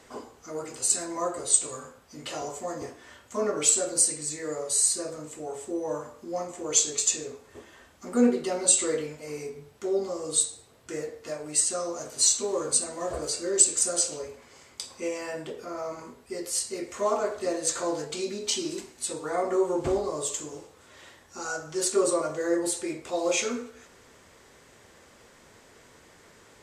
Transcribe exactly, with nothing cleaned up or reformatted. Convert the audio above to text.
I work at the San Marcos store in California. Phone number is seven six zero, seven four four, one four six two. I'm going to be demonstrating a bullnose bit that we sell at the store in San Marcos very successfully. And um, it's a product that is called a D B T. It's a round over bullnose tool. Uh, this goes on a variable speed polisher.